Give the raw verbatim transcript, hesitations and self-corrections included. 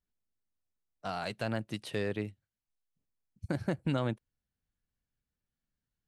Ay, tan antichévere. No,